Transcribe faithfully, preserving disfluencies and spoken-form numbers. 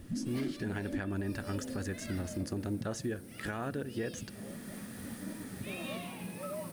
uns nicht in eine permanente Angst versetzen lassen, sondern dass wir gerade jetzt